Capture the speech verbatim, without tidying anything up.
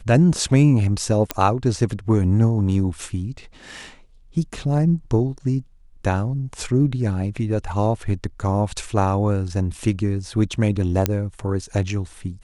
Then, swinging himself out as if it were no new feat, he climbed boldly down through the ivy that half hid the carved flowers and figures which made a ladder for his agile feet.